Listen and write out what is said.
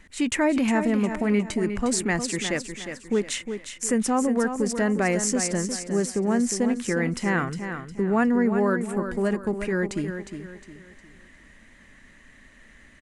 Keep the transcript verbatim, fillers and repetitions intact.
She tried to have him appointed to the postmastership, which, since all the work was done by assistants, was the one sinecure in town, the one reward for political purity.